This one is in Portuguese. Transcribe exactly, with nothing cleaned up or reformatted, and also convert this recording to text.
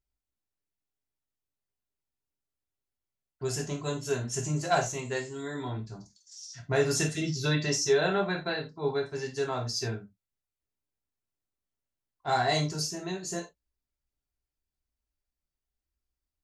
Você tem quantos anos? Você tem, ah, você tem a idade do meu irmão, então. Mas você fez dezoito esse ano ou vai, fa- ou vai fazer dezenove esse ano? Ah, é, então você mesmo. Você...